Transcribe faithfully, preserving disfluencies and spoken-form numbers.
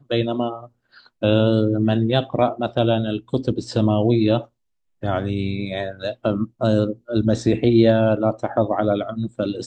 بينما آه، من يقرأ مثلا الكتب السماوية، يعني آه، آه، المسيحية لا تحض على العنف،